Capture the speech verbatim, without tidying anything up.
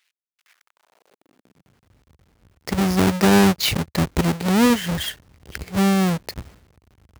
Ты задачу-то предложишь или нет?